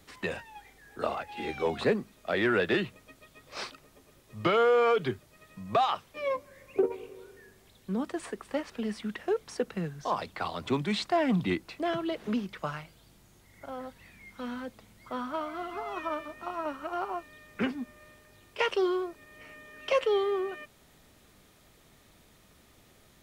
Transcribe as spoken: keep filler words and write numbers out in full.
Yeah. Right, here goes then. Are you ready? Bird bath. Not as successful as you'd hope, suppose. I can't understand it. Now let me try. Uh, uh, uh, uh, uh. Kettle, kettle.